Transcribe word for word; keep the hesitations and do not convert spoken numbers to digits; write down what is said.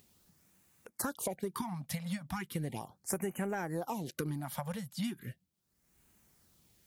Tack för att ni kom till djurparken idag, så att ni kan lära er allt om mina favoritdjur.